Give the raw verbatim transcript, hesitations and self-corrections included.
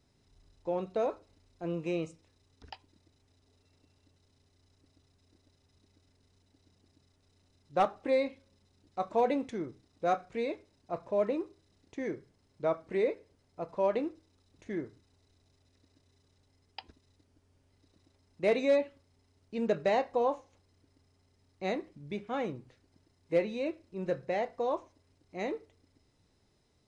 counter against, dapre according to, dapre according to, dapre according to, derriere in the back of and behind, derriere in the back of and